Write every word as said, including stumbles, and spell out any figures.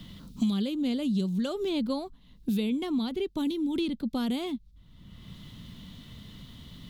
மலை மேல எவ்ளோ மேகம், வெண்ண மாதிரி பனி மூடி இருக்கு பாரு.